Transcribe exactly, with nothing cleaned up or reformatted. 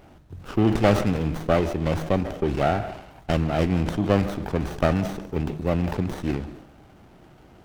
Schulklassen in zwei Semestern pro Jahr einen eigenen Zugang zu Konstanz und seinem Konzil.